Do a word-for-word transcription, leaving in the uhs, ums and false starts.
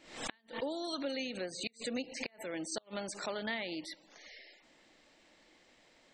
And all the believers used to meet together in Solomon's colonnade.